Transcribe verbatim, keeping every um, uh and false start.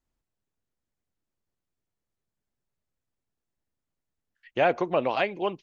Ja, guck mal, noch ein Grund,